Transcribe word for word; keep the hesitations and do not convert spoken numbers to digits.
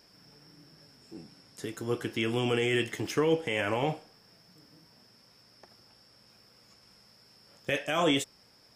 Take a look at the illuminated control panel. That L, you